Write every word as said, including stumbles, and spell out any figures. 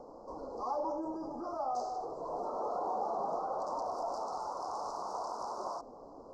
Ay bugün biz bu kadar.